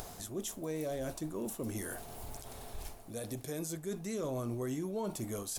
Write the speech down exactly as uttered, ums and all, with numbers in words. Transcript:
which way I ought to go from here. That depends a good deal on where you want to go.